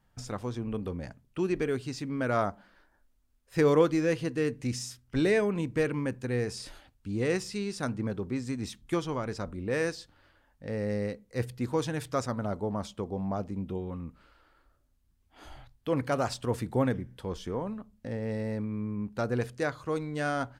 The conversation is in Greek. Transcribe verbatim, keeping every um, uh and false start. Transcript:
στραφώ σε τον τομέα. Τούτη η περιοχή σήμερα θεωρώ ότι δέχεται τις πλέον υπέρμετρες πιέσεις, αντιμετωπίζει τις πιο σοβαρές απειλές. Ε, ευτυχώς δεν φτάσαμε ακόμα στο κομμάτι των, των καταστροφικών επιπτώσεων. Ε, τα τελευταία χρόνια